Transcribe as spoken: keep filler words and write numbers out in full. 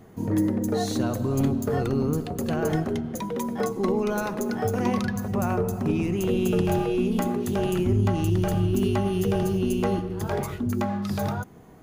Sabengketan ulah rek kiri-kiri